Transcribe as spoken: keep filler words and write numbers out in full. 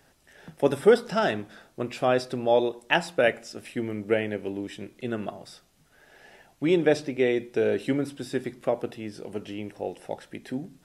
For the first time, one tries to model aspects of human brain evolution in a mouse. We investigate the human-specific properties of a gene called F O X P two